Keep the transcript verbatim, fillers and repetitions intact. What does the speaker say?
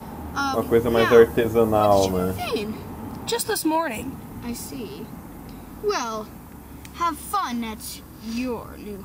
Um, Uma coisa mais yeah. artesanal, né? Mean? Just this morning. I see. Well, have fun at your new